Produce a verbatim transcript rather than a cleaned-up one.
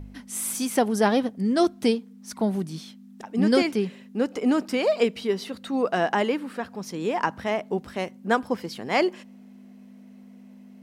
Si ça vous arrive, notez ce qu'on vous dit. Notez, notez. Notez, notez et puis surtout, euh, allez vous faire conseiller après auprès d'un professionnel.